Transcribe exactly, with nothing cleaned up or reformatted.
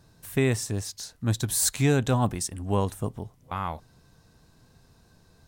fiercest, most obscure derbies in world football. Wow.